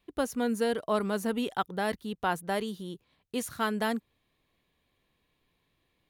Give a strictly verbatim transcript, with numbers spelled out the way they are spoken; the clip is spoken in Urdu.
پس منظر اور مذہبی اقدار کی پاسداری ہی اس خاندان